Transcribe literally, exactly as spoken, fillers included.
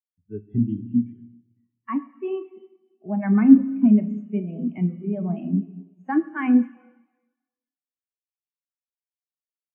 the pending future? I think when our mind is kind of spinning and reeling, sometimes